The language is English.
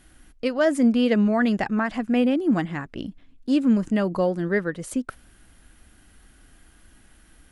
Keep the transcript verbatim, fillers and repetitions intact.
It was indeed a morning that might have made anyone happy, even with no Golden River to seek.